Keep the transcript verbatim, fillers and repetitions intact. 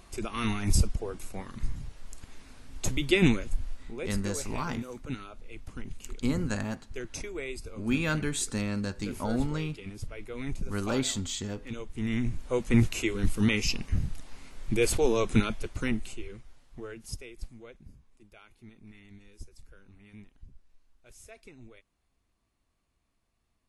to the online support forum. To begin with, let's in this go ahead life, and open up a print queue. In that, there are two ways to open we understand that the, the only is by going to the relationship and opening open queue information. This will open up the print queue where it states what the document name is that's currently in there. A second way